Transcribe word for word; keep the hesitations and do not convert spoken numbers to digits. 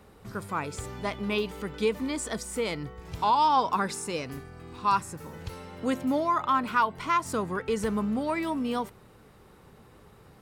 sacrifice that made forgiveness of sin, all our sin, possible. With more on how Passover is a memorial meal